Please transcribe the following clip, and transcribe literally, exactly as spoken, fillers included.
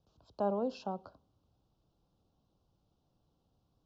второй шаг